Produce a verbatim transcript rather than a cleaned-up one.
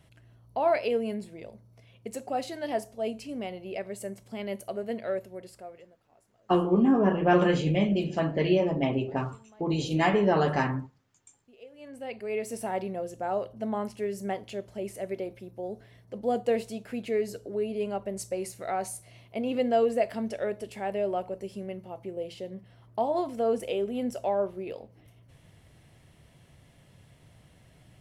Are aliens real? It's a question that has plagued humanity ever since planets other than Earth were discovered in the cosmos. El Luna va arribar al Regiment d'Infanteria d'Amèrica, originari d'Alacant. The aliens that greater society knows about, the monsters meant to replace everyday people, the bloodthirsty creatures waiting up in space for us, and even those that come to Earth to try their luck with the human population, all of those aliens are real.